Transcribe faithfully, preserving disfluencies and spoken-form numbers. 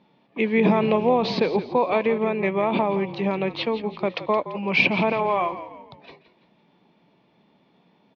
ibihano bose uko ari bane bahawe igihano cyo gukatwa umushahara wabo